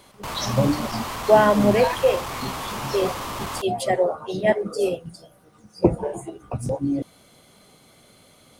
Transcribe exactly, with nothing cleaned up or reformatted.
Rwamureke ifite icyicaro i Nyarugenge